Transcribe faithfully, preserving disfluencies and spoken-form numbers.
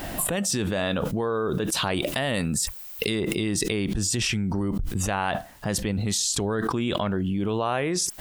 offensive end were the tight ends. It is a position group that has been historically underutilized.